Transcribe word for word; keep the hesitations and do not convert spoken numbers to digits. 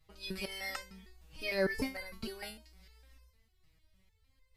You can hear everything that I'm doing.